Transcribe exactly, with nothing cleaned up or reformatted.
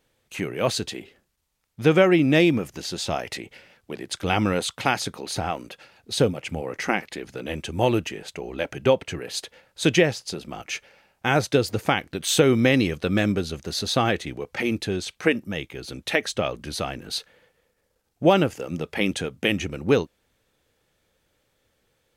Curiosity. The very name of the society, with its glamorous classical sound, so much more attractive than entomologist or lepidopterist, suggests as much, as does the fact that so many of the members of the society were painters, printmakers, and textile designers. One of them, the painter Benjamin Wilks,